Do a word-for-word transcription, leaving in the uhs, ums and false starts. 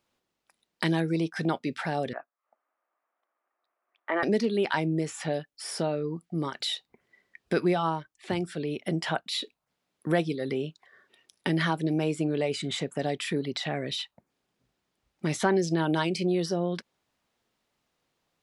And I really could not be prouder. And admittedly, I miss her so much. But we are thankfully in touch regularly and have an amazing relationship that I truly cherish. My son is now nineteen years old.